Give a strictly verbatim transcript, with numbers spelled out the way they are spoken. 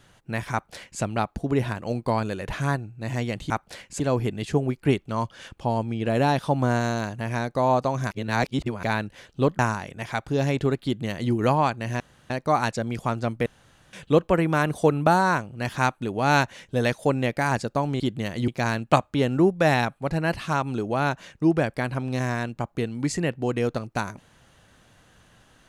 นะครับสำหรับผู้บริหารองค์กรหลายๆท่านนะฮะอย่างที่ที่เราเห็นในช่วงวิกฤตเนาะพอมีรายได้เข้ามานะฮะก็ต้องหาวิธีการลดรายนะครับเพื่อให้ธุรกิจเนี่ยอยู่รอดนะฮะก็อาจจะมีความจำเป็นลดปริมาณคนบ้างนะครับหรือว่าหลายๆคนเนี่ยก็อาจจะต้องมีกิจเนี่ยอยู่การปรับเปลี่ยนรูปแบบวัฒนธรรมหรือว่ารูปแบบการทำงานปรับเปลี่ยน business model ต่างๆ